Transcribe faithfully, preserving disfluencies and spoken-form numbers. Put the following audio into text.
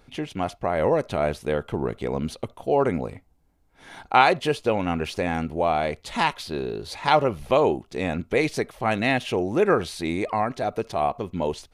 Teachers must prioritize their curriculums accordingly. I just don't understand why taxes, how to vote, and basic financial literacy aren't at the top of most